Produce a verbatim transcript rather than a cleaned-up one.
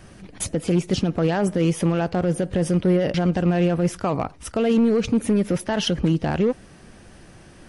Specjalistyczne pojazdy i symulatory zaprezentuje żandarmeria wojskowa. Z kolei miłośnicy nieco starszych militariów